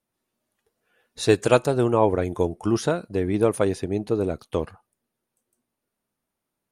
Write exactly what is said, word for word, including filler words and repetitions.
Se trata de una obra inconclusa debido al fallecimiento del actor.